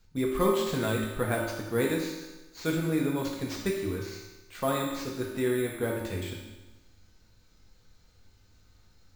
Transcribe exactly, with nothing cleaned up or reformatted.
We approach tonight perhaps the greatest, certainly the most conspicuous, triumphs of the theory of gravitation.